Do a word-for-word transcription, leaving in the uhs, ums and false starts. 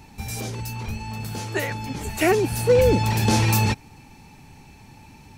It's ten feet!